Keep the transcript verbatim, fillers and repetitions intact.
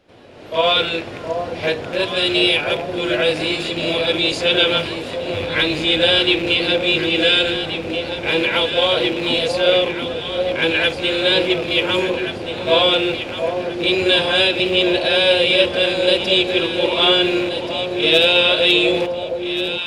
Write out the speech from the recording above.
قال حدثني عبد العزيز بن أبي سلمة عن هلال بن أبي هلال عن عطاء بن يسار عن عبد الله بن عمرو قال إن هذه الآية التي في القرآن يا أيها